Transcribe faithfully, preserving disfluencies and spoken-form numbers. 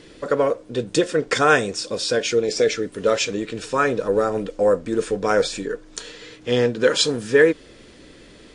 Talk about the different kinds of sexual and asexual reproduction that you can find around our beautiful biosphere. And there are some very